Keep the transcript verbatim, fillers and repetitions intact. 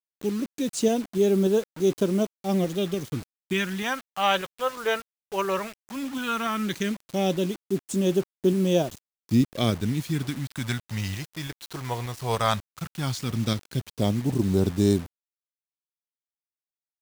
Kulluk geçen yerimize getirmek aňyrda dursun. Berilen aýlyklar bilen olaryň gün güzeranyny hem kadaly üçin edip bilmeýär. Diýip adam eferde üýtgedilip meýlik dilip tutulmagyny soran kırk ýaşlarynda kapitan gurrun berdi.